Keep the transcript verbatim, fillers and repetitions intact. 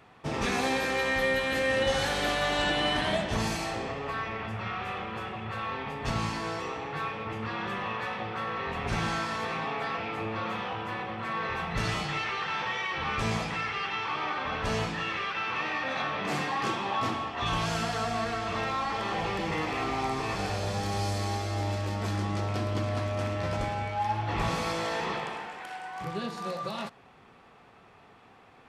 Traditional gospel.